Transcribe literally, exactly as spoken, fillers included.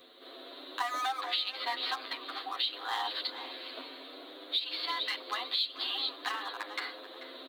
I remember she said something before she left. She said that when she came back,